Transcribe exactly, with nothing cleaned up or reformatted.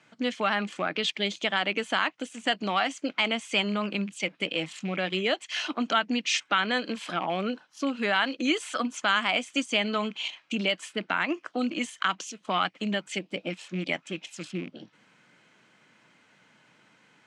Mir vorher im Vorgespräch gerade gesagt, dass sie seit neuestem eine Sendung im Z D F moderiert und dort mit spannenden Frauen zu hören ist. Und zwar heißt die Sendung Die letzte Bank und ist ab sofort in der Z D F-Mediathek zu finden.